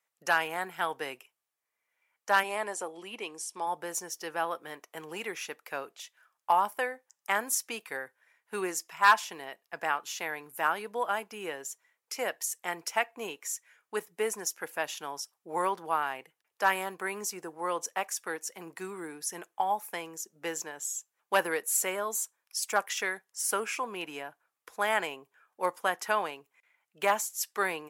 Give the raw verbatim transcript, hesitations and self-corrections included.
Diane Helbig. Diane is a leading small business development and leadership coach, author, and speaker who is passionate about sharing valuable ideas, tips, and techniques with business professionals worldwide. Diane brings you the world's experts and gurus in all things business, whether it's sales, structure, social media, planning, or plateauing. Guests bring